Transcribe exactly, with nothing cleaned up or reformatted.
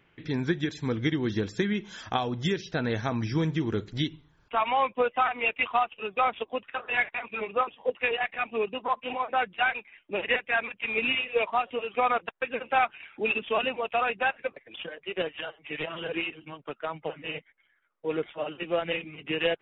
پنځه دېرش ملګري وژل سوي او دېرش تنه هم ژوندي ورک دي. تمام پلیس‌های امنیتی خاص فرودگاه سقوط کرده، یک کمپ فرودگاه سقوط کرده، یک کمپ اردو باقی مانده. جنگ مدیریت امنیت ملی خاص فرودگاه را در گرفته، ولسوالی موترهای در گرفته. شدید از جنگ جریان لري، زموږ په کمپ باندې ولسوالي باندې مدیریت